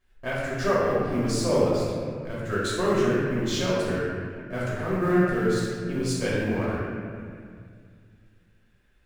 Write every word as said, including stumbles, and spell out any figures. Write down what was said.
After trouble, he was solaced. After exposure, he was sheltered. After hunger and thirst, he was fed in water.